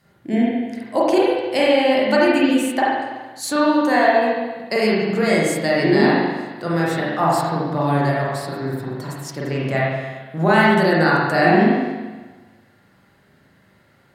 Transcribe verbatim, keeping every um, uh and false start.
Mm. Okej, okay. eh, vad är din lista? Sohotel, eh, Grace där inne. Mm. De har en ascool bar där också med fantastiska drinkar. Wild Renate. Mm.